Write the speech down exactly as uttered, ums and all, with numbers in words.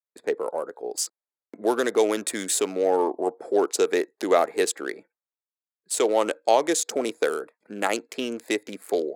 newspaper articles. We're going to go into some more reports of it throughout history. So on August twenty-third, nineteen fifty-four,